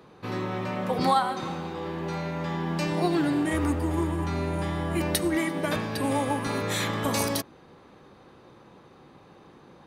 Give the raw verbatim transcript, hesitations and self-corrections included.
Pour moi, ont le même goût et tous les bateaux portent